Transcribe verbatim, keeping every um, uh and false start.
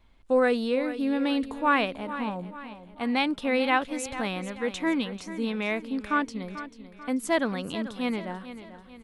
For a year he remained quiet at home, and then carried out his plan of returning to the American continent and settling in Canada.